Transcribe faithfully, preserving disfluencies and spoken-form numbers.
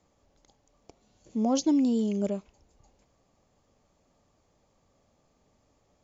можно мне игры